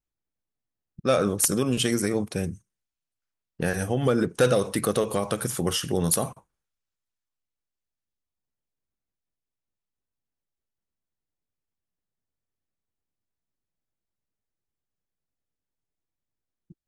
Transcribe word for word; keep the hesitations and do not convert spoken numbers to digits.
لا بس دول مش هيجي زيهم تاني. يعني هم اللي ابتدعوا التيكا تاكا اعتقد في برشلونة، صح؟